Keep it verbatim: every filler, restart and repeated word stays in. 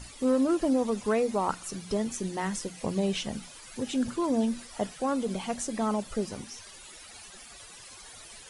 We were moving over gray rocks of dense and massive formation, which in cooling had formed into hexagonal prisms.